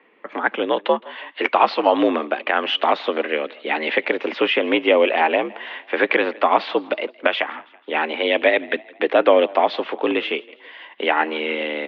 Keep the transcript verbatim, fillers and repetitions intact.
معاك لنقطة التعصب عموما بقى كمان مش التعصب الرياضي، يعني فكرة السوشيال ميديا والإعلام في فكرة التعصب بقت بشعة، يعني هي بقت بت- بتدعو للتعصب في كل شيء. يعني